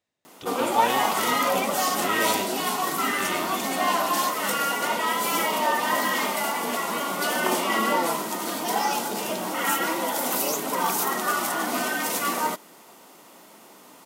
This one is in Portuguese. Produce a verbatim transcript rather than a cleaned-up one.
Tudo vai vir pra você.